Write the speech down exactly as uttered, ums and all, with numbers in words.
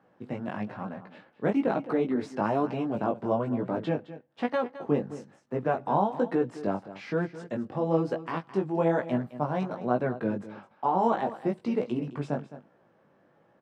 Anything iconic. Ready to upgrade your style game without blowing your budget? Check out Quince. They've got all the good stuff, shirts and polos, activewear, and fine leather goods, all at fifty to eighty percent